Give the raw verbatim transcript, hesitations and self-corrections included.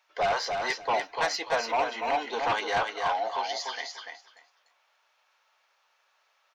Bah, ça dépend principalement du nombre de variables à enregistrer.